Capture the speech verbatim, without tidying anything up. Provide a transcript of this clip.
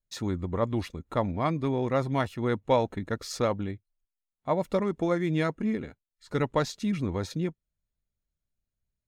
весело и добродушно командовал, размахивая палкой, как саблей, а во второй половине апреля скоропостижно во сне